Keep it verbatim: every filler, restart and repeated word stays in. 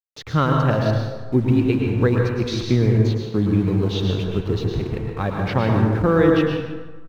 This contest would be a great experience for you, the listeners, participating. I've been trying to encourage